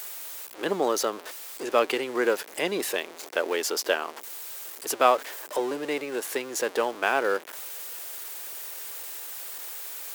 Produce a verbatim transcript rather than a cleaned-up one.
Minimalism is about getting rid of anything that weighs us down. It's about eliminating the things that don't matter